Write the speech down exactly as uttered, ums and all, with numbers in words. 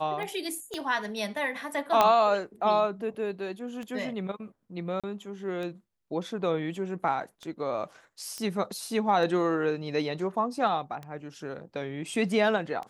它是一个细化的面，但是它在更往后啊啊，对对对，就是就是你对们你们就是博士等于就是把这个细分细化的，就是你的研究方向，把它就是等于削尖了这样。